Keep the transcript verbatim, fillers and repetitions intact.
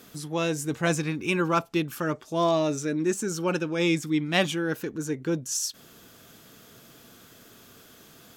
Was the president interrupted for applause, and this is one of the ways we measure if it was a good speech.